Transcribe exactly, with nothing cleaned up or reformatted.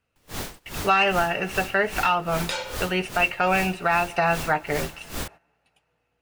Lila is the first album released by Cohen's Ras Das Records.